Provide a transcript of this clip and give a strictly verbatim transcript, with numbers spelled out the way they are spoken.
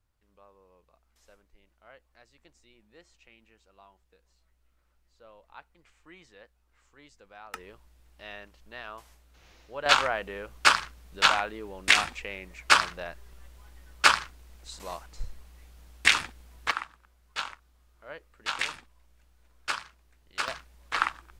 blah blah blah blah seventeen. Alright, as you can see, this changes along with this. So I can freeze it, freeze the value, and now whatever I do, the value will not change on that slot. Alright, pretty cool. Yeah.